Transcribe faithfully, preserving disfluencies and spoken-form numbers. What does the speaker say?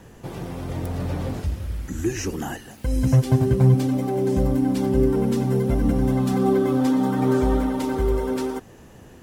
Le journal.